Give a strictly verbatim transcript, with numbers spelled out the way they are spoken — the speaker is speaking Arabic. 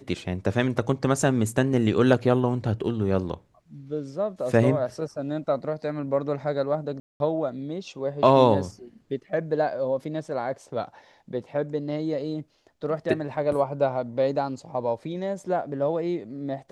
يعني انت فاهم، انت كنت مثلا مستني اللي يقول لك يلا وانت هتقول له يلا. بالظبط، اصل هو فاهم. احساس ان انت هتروح تعمل برضو الحاجه لوحدك هو مش وحش. في اه. ناس بتحب، لا هو في ناس العكس بقى، بتحب ان هي ايه، تروح ت- تعمل الحاجه لوحدها بعيد عن صحابها. وفي ناس لا، اللي هو ايه، محتاج